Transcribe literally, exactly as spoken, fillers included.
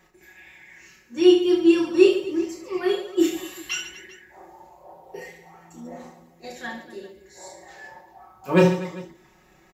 They can be a week with my That's one thing. Okay.